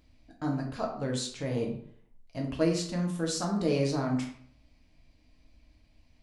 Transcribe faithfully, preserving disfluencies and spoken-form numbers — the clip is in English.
on the cutler's trade and placed him for some days on